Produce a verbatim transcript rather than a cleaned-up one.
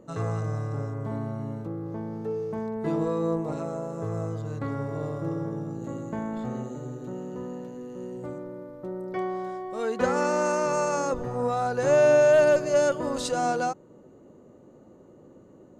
אוי דברו עליך ירושלים